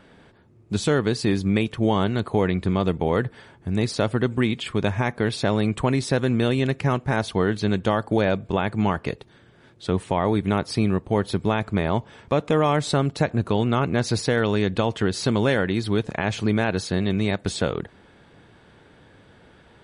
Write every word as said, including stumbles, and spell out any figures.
The service is Mate one, according to Motherboard, and they suffered a breach with a hacker selling twenty-seven million account passwords in a dark web black market. So far, we've not seen reports of blackmail, but there are some technical, not necessarily adulterous similarities with Ashley Madison in the episode.